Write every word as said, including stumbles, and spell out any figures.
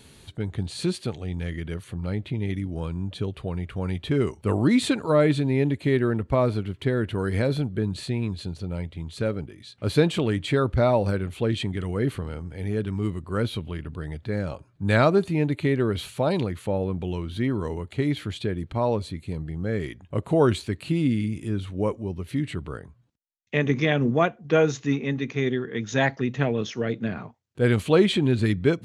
It's been consistently negative from nineteen eighty-one until twenty twenty-two. The recent rise in the indicator into positive territory hasn't been seen since the nineteen seventies. Essentially, Chair Powell had inflation get away from him, and he had to move aggressively to bring it down. Now that the indicator has finally fallen below zero, a case for steady policy can be made. Of course, the key is what will the future bring? And again, what does the indicator exactly tell us right now? That inflation is a bit